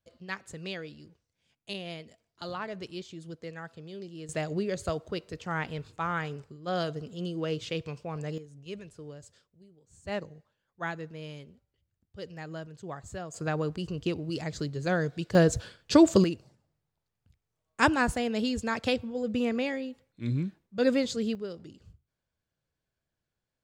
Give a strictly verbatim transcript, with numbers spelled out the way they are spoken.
not to marry you. And a lot of the issues within our community is that we are so quick to try and find love in any way, shape, and form that is given to us. We will settle rather than putting that love into ourselves so that way we can get what we actually deserve. Because truthfully, I'm not saying that he's not capable of being married, mm-hmm. but eventually he will be.